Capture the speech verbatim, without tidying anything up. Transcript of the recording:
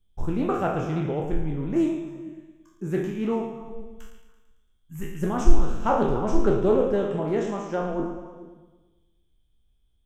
אוכלים אחד את השני באופן מילולי, זה כאילו, זה, זה משהו רחב יותר, משהו גדול יותר, כמו יש משהו שהיה מאוד